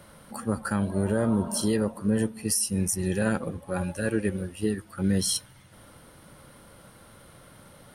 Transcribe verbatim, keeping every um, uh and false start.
Kubakangura mu gihe bakomeje kwisinzirira, u Rwanda ruri mu bihe bikomeye.